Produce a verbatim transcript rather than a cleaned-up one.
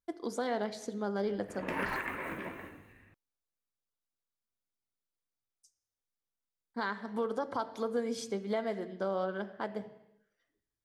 Uzay araştırmalarıyla tanınır. Ha, burada patladın işte bilemedin doğru. Hadi.